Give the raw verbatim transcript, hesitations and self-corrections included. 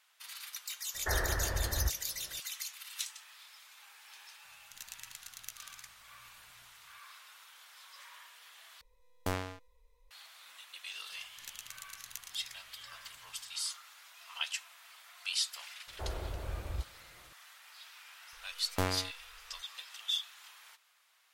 individuo de Siranthropus rostris macho visto a distancia de dos metros.